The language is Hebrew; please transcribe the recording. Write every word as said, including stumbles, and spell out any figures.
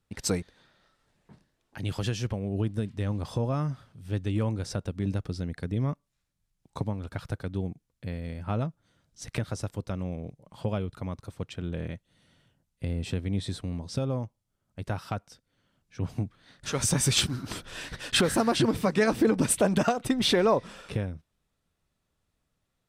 מקצועית. אני חושב שפעם הוא הוריד דיונג אחורה, ודיונג עשה את הבילדאפ הזה מקדימה, כל פעם לקח את הכדור אה, הלאה, זה כן חשף אותנו, אחורה היו כמה התקפות של, אה, של ויניסיוס מול מרסלו, הייתה אחת, שהוא... שהוא עשה איזה... שהוא עשה משהו מפגר אפילו בסטנדרטים שלו. כן.